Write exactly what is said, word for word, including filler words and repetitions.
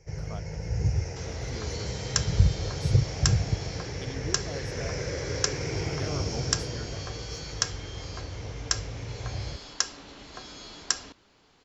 but it feels very and you realize that there are moments here that